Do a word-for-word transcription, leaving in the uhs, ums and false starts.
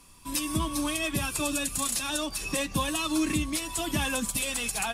No mueve a todo el condado, de todo el aburrimiento ya los tiene.